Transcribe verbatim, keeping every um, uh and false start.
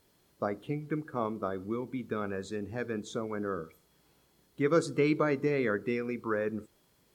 Thy kingdom come, thy will be done, as in heaven, so in earth. Give us day by day our daily bread, and